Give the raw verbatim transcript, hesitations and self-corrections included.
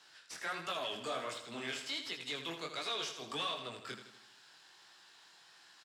скандал в Гарвардском университете, где вдруг оказалось, что главным